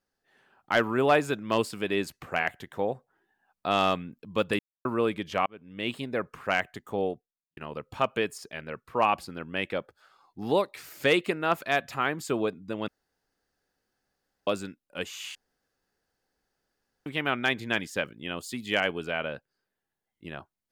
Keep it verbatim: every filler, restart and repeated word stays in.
I realize that most of it is practical, um, but they do a really good job at making their practical, you know, their puppets and their props and their makeup look fake enough at times. So when then when it wasn't a sh- it came out in nineteen ninety-seven, you know, C G I was at a, you know,